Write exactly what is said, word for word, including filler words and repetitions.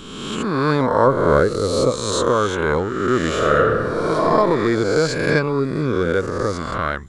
Alright, uh, Scarsdale, you'll be tired. Probably the best kennel in England at the present time.